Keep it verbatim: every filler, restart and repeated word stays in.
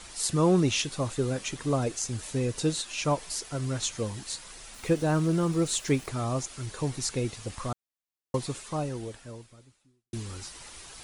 Smolny shut off electric lights in theatres, shops and restaurants, cut down the number of streetcars and confiscated the prize of firewood held by the fuel dealers.